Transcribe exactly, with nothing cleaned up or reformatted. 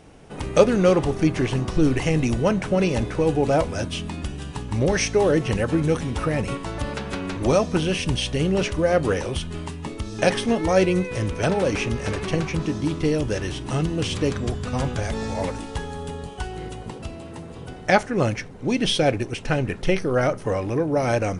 Other notable features include handy one twenty and twelve volt outlets, more storage in every nook and cranny, well-positioned stainless grab rails, excellent lighting and ventilation, and attention to detail that is unmistakable compact quality. After lunch, we decided it was time to take her out for a little ride on